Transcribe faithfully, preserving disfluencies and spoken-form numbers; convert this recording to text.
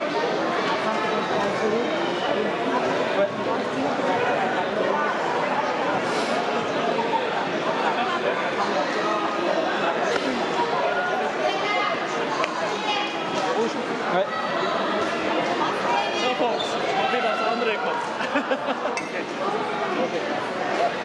Ouais. J'en pense, on fait dans un endroit comme ça.